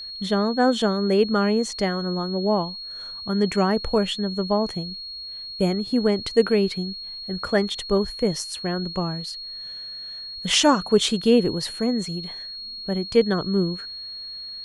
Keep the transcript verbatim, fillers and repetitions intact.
Jean Valjean laid Marius down along the wall, on the dry portion of the vaulting. Then he went to the grating and clenched both fists round the bars. The shock which he gave it was frenzied, but it did not move.